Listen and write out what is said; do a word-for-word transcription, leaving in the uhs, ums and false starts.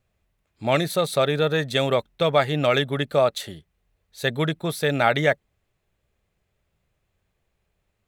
ମଣିଷ ଶରୀରରେ ଯେଉଁ ରକ୍ତବାହୀ ନଳୀଗୁଡ଼ିକ ଅଛି, ସେଗୁଡ଼ିକୁ ସେ ନାଡ଼ି ଆକାରରେ